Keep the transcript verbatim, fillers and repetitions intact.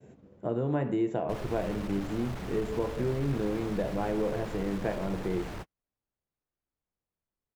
Although my days are occupied and busy, it is fulfilling knowing that my work has an impact on the page.